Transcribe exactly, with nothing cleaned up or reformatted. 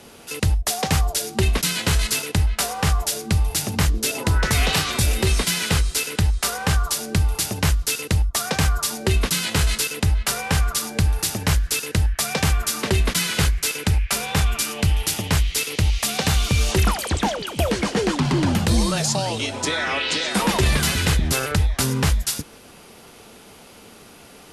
Get down, down.